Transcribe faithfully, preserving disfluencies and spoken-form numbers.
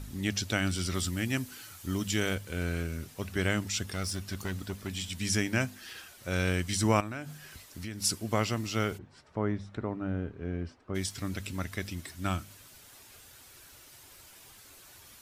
nie czytają ze zrozumieniem. Ludzie odbierają przekazy tylko, jakby to powiedzieć, wizyjne, wizualne, więc uważam, że z twojej strony, z twojej strony taki marketing na